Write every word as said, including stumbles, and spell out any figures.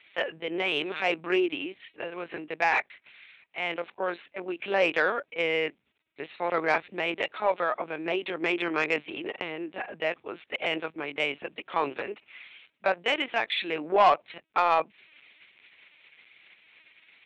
uh, the name Hybrides that was in the back. And of course, a week later, it, this photograph made a cover of a major, major magazine, and uh, that was the end of my days at the convent. But that is actually what uh,